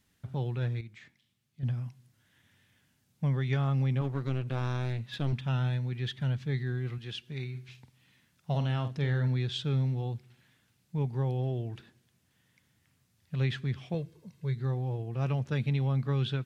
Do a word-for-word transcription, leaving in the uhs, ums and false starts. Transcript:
old age, you know. When we're young, we know we're going to die sometime. We just kind of figure it'll just be on out there, and we assume we'll we'll grow old. At least we hope we grow old. I don't think anyone grows up